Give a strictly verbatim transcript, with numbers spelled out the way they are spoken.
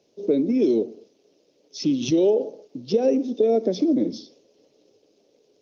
sorprendido si yo ya disfruté de vacaciones.